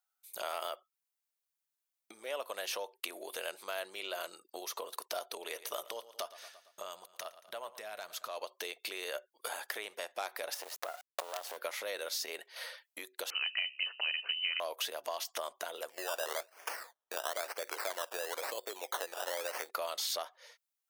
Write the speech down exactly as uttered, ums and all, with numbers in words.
Ää, melkoinen shokkiuutinen. Mä en millään uskonut, kun tää tuli, että tämä on totta. Ää, mutta Davante Adams kaupattiin Green Bay Packersista Las Vegas Raidersiin ykkösrauksia vastaan tälle vuodelle. Ja Adams teki saman uuden sopimuksen Raidersin kanssa.